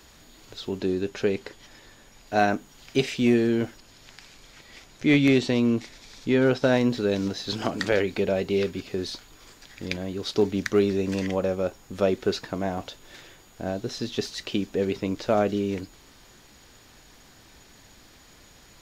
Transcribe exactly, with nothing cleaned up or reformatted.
This will do the trick. Um, if you if you're using urethanes, then this is not a very good idea, because you know you'll still be breathing in whatever vapors come out. Uh, this is just to keep everything tidy and